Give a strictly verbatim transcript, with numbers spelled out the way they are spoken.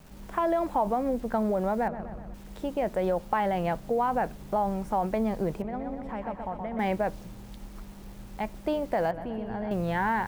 ถ้าเรื่องพอว่ามึงกังวลว่าแบบขี้เกียจจะยกไปอะไรเงี้ยกูว่าแบบลองซ้อมเป็นอย่างอื่นที่ไม่ต้องใช้กับพอได้ไหมแบบ acting แต่ละซีนอะไรอย่างเงี้ย